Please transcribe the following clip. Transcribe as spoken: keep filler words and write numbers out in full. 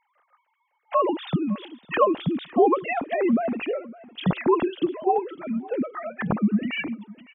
Ghosts for the campaign manager. Security support and democratic nomination.